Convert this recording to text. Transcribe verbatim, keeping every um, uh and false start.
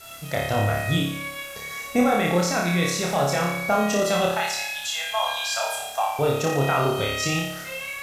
感到满意。另外，美国下个月七号将当周将会派遣一支贸易小组访问中国大陆北京，